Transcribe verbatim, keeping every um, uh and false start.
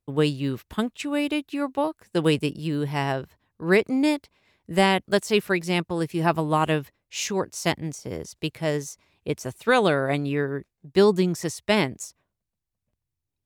the way you've punctuated your book, the way that you have written it, that, let's say, for example, if you have a lot of short sentences because it's a thriller and you're building suspense,